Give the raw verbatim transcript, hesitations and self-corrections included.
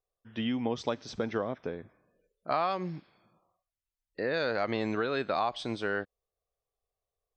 do you most like to spend your off day? Um, yeah, I mean, really, the options are